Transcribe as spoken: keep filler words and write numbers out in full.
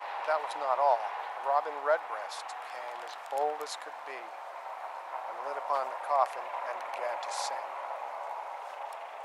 But that was not all. A robin redbreast came as bold as could be and lit upon the coffin and began to sing.